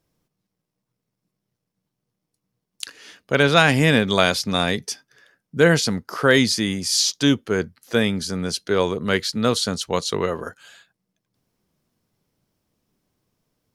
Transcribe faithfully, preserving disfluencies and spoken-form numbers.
But as I hinted last night, there are some crazy, stupid things in this bill that makes no sense whatsoever.